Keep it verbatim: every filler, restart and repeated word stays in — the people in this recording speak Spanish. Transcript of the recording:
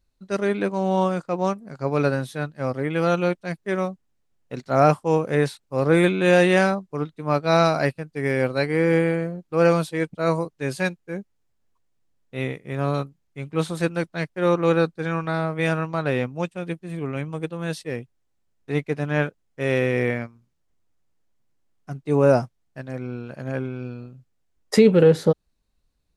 terrible como en Japón. En Japón la atención es horrible para los extranjeros. El trabajo es horrible allá. Por último, acá hay gente que de verdad que logra conseguir trabajo decente eh, y no, incluso siendo extranjero logra tener una vida normal y es mucho difícil. Lo mismo que tú me decías. Tienes que tener eh, antigüedad en el, en el, Sí, pero eso